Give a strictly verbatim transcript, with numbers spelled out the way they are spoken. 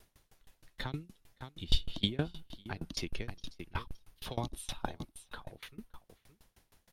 kann, kann ich hier ein Ticket nach Pforzheim kaufen?